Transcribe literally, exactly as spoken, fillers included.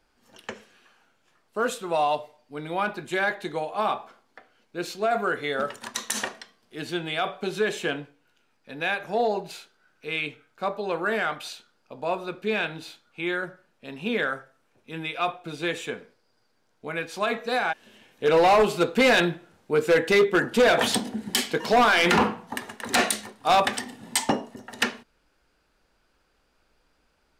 First of all, when you want the jack to go up, this lever here is in the up position, and that holds a couple of ramps above the pins here and here in the up position. When it's like that, it allows the pin with their tapered tips to climb up